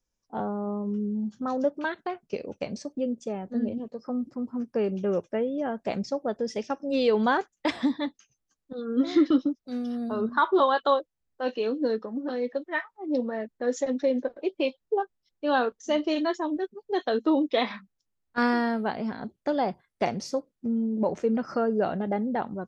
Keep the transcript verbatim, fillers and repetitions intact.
uh, mau nước mắt á, kiểu cảm xúc dâng trào. Tôi ừ. nghĩ là tôi không không không kìm được cái uh, cảm xúc và tôi sẽ khóc nhiều mất. ừ. ừ. ừ, khóc luôn á. Tôi tôi kiểu người cũng hơi cứng rắn nhưng mà tôi xem phim tôi ít khi khóc lắm, nhưng mà xem phim nó xong nước mắt nó tự tuôn trào. À vậy hả? Tức là cảm xúc bộ phim nó khơi gợi, nó đánh động và